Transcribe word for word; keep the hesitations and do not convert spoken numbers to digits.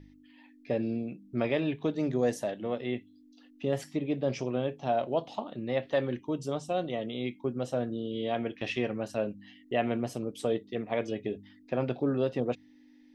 كان مجال الكودينج واسع، اللي هو ايه، في ناس كتير جدا شغلانتها واضحه ان هي بتعمل كودز مثلا، يعني ايه كود مثلا، يعمل كاشير مثلا، يعمل مثلا ويب سايت، يعمل حاجات زي كده. الكلام ده كله دلوقتي ما